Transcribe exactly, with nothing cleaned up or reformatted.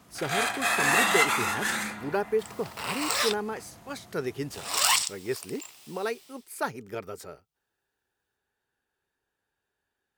सहरको समृद्ध इतिहास बुडापेस्टको हरेक कुनामा स्पष्ट देखिन्छ र यसले मलाई उत्साहित गर्दछ।